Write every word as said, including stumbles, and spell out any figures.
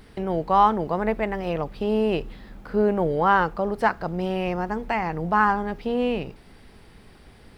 หนูก็หนูก็ไม่ได้เป็นนางเอกหรอกพี่คือหนูอ่ะก็รู้จักกับเมย์มาตั้งแต่อนุบาลแล้วนะพี่